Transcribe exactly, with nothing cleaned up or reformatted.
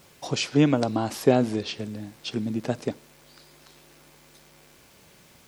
חושבים על המעשה הזה של, של מדיטציה.